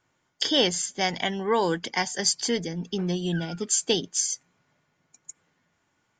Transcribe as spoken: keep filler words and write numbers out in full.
Kiss then enrolled as a student in the United States.